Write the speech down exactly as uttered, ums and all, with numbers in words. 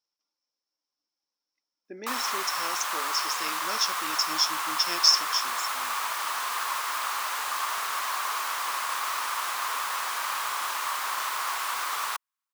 The Ministry Task Force received much of the attention from church structures, however.